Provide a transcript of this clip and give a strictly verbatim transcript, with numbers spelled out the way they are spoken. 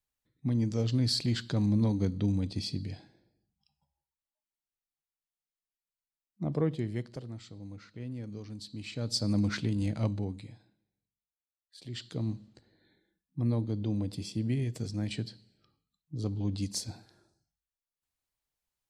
Мы не должны слишком много думать о себе. Напротив, вектор нашего мышления должен смещаться на мышление о Боге. Слишком много думать о себе – это значит заблудиться.